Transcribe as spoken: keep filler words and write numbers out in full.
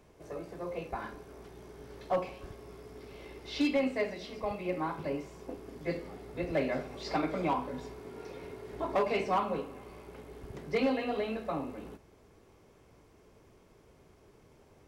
So he says, okay, fine. Okay. She then says that she's going to be at my place a bit, bit later. She's coming from Yonkers. Okay, so I'm waiting. Ding-a-ling-a-ling, the phone rings.